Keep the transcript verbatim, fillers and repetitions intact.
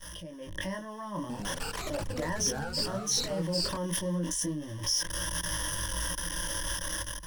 came a panorama of dazzling, unstable confluent scenes.